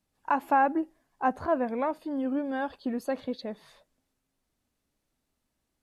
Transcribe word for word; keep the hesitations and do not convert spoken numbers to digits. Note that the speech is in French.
Affable, à travers l'infinie rumeur qui le sacré chef